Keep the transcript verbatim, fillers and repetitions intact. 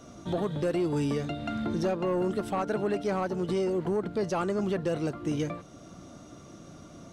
बहुत डरी हुई है। जब उनके फादर बोले कि हाँ मुझे रोड पे जाने में मुझे डर लगती है।